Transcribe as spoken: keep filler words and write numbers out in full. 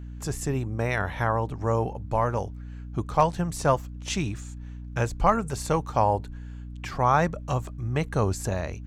a city mayor, Harold Roe Bartle, who called himself chief as part of the so-called Tribe of Mikkosay,